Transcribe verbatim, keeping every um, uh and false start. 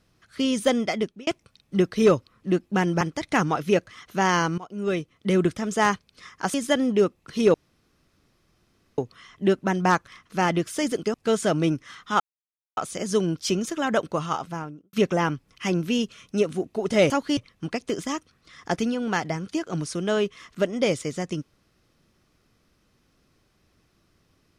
Khi dân đã được biết, được hiểu, được bàn bàn tất cả mọi việc và mọi người đều được tham gia. À, khi dân được hiểu, được bàn bạc và được xây dựng cái cơ sở mình, họ, họ sẽ dùng chính sức lao động của họ vào những việc làm, hành vi, nhiệm vụ cụ thể sau khi một cách tự giác. À, thế nhưng mà đáng tiếc ở một số nơi vẫn để xảy ra tình